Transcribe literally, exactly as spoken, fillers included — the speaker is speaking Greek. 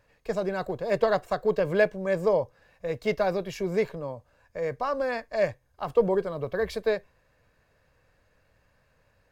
και θα την ακούτε. Ε, τώρα που θα ακούτε, βλέπουμε εδώ, ε, κοίτα εδώ τι σου δείχνω, ε, πάμε, ε, αυτό μπορείτε να το τρέξετε.